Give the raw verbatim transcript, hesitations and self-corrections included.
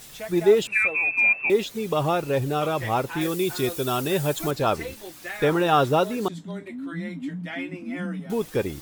વિદેશ દેશની બહાર રહેનારા ભારતીયોની ચેતનાને હચમચાવી તેમણે આઝાદી મજબૂત કરી.